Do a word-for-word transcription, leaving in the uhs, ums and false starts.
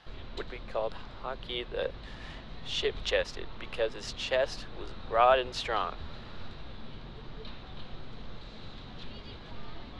would be called Haki the Ship-Chested, because his chest was broad and strong.